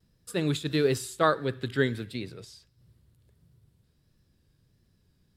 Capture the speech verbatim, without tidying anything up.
First thing we should do is start with the dreams of Jesus.